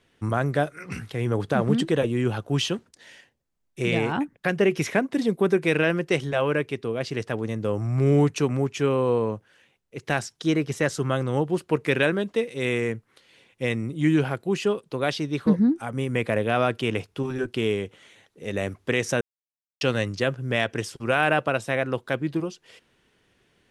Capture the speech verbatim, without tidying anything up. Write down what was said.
un manga que a mí me gustaba mucho, Ujú. que era Yu Yu Hakusho. Eh, Ya. Hunter x Hunter, yo encuentro que realmente es la obra que Togashi le está poniendo mucho, mucho. Estás, quiere que sea su magnum opus, porque realmente eh, en Yu Yu Hakusho, Togashi dijo: Ujú. A mí me cargaba que el estudio, que eh, la empresa Shonen Jump me apresurara para sacar los capítulos.